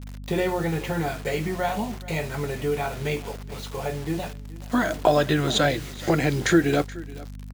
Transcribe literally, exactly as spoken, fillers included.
Today we're going to turn a baby rattle, and I'm going to do it out of maple. Let's go ahead and do that. Alright, all I did was I went ahead and trued it up